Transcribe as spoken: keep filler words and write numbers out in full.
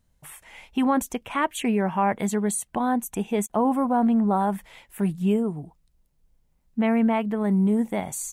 He wants to capture your heart as a response to his overwhelming love for you. Mary Magdalene knew this,